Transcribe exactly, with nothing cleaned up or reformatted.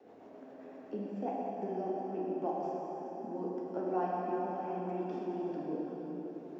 In fact the log red box would arrive before Henry came in to work